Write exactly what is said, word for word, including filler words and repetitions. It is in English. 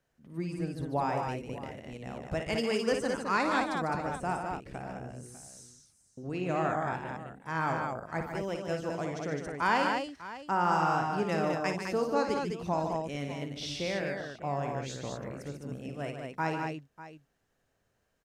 reasons why they want it, you know. But anyway, listen, I have to wrap us up because we are at an hour. I feel like those are all your stories. I, uh, you know, I'm so glad that you called in and shared all your stories with me. Like, I,